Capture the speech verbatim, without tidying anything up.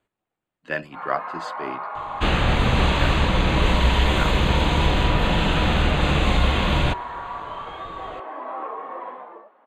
Then he dropped his spade.